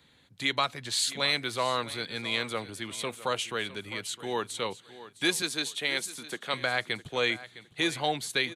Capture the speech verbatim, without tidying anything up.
Diabate just slammed his arms in, in the end zone because he was so frustrated that he had scored. So this is his chance to, to come back and play his home state